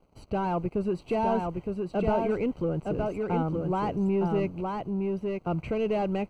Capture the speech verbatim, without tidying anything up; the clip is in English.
style because it's jazz style because it's about jazz, your influences about your influences um, Latin music um, Latin music um, Trinidad Mexican